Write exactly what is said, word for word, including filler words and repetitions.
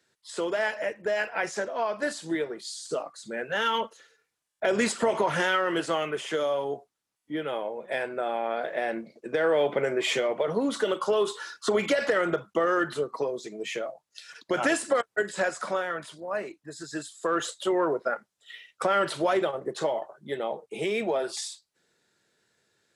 So that, that I said, oh, this really sucks, man. Now, at least Procol Harum is on the show, you know, and uh, and they're opening the show. But who's going to close? So we get there, and the Byrds are closing the show. But wow. This Byrds has Clarence White. This is his first tour with them. Clarence White on guitar. You know, he was